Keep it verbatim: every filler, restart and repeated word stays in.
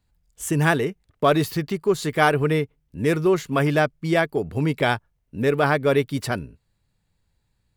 सिन्हाले परिस्थितिको सिकार हुने निर्दोष महिला पियाको भूमिका निर्वाह गरेकी छन्।